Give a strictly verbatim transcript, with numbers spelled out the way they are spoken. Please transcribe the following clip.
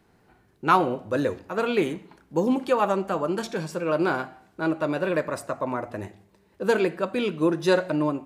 ನಾವು ಬಲ್ಲೆವು. ಅದರಲ್ಲಿ ಬಹುಮುಖ್ಯವಾದಂಥ ಒಂದಷ್ಟು ಹೆಸರುಗಳನ್ನು ನಾನು ತಮ್ಮ ಎದುರುಗಡೆ ಪ್ರಸ್ತಾಪ ಮಾಡ್ತೇನೆ. ಇದರಲ್ಲಿ ಕಪಿಲ್ ಗುರ್ಜರ್ ಅನ್ನುವಂಥ